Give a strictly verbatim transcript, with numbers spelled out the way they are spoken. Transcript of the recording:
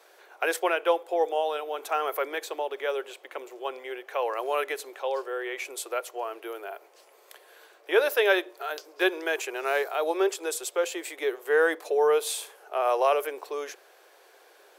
I just, when I don't pour them all in at one time, if I mix them all together, it just becomes one muted color. I want to get some color variation, so that's why I'm doing that. The other thing I, I didn't mention, and I, I will mention this especially if you get very porous, uh, a lot of inclusion,